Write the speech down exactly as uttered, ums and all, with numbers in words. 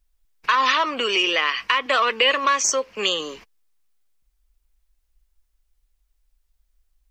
Alhamdulillah, ada order masuk nih.